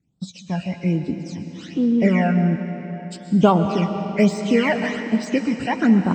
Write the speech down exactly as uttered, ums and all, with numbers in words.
Ce qui t'aurait aidé, tu sais. Mm-hmm. Euh, donc, est-ce que est-ce que tu es prête à nous parler